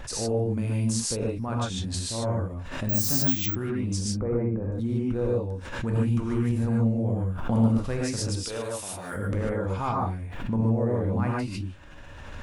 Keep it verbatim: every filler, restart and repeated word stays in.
its old mane spake much in his sorrow, and sent you greetings, and bade that ye build, when he breathed no more, on the place of his balefire, bear high, memorial mighty,